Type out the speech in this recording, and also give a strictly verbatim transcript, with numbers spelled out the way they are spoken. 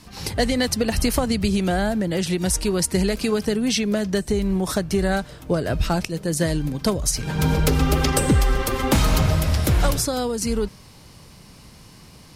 أذنت بالاحتفاظ بهما من أجل مسك واستهلاك وترويج مادة مخدرة، والأبحاث لا تزال متواصلة. أوصى وزير